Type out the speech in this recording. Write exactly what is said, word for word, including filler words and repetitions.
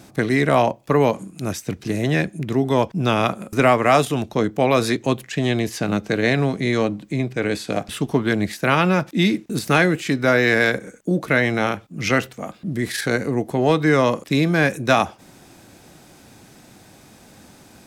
apelirao prvo na strpljenje, drugo na zdrav razum koji polazi od činjenica na terenu i od interesa sukobljenih strana i znajući da je Ukrajina žrtva, bih se rukovodio time da